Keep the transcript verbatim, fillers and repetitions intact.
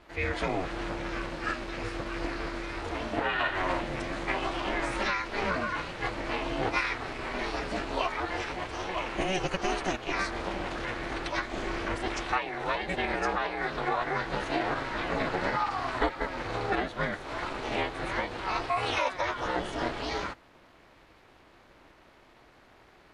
Hey, look at those monkeys. There's a tire right there. There's a tire in the water on the floor. There's where Kansas went.